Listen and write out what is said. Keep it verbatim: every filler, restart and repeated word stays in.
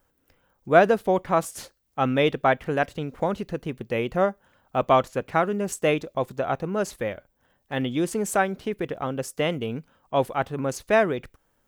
Weather forecasts are made by collecting quantitative data about the current state of the atmosphere and using scientific understanding of atmospheric